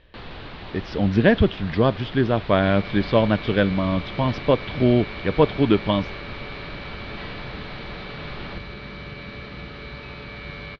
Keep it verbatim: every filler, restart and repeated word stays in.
Et on dirait, toi, tu le drops juste les affaires, tu les sors naturellement, tu penses pas trop, il n'y a pas trop de pensée.